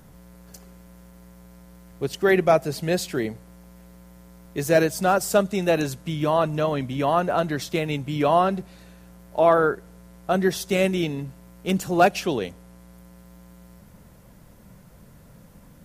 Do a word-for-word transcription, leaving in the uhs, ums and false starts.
What's great about this mystery is that it's not something that is beyond knowing, beyond understanding, beyond our understanding intellectually.